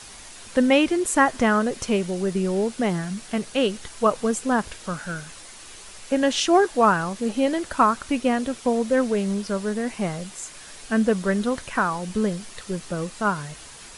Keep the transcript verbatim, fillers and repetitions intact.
The maiden sat down at table with the old man and ate what was left for her. In a short while the hen and cock began to fold their wings over their heads, and the brindled cow blinked with both eyes.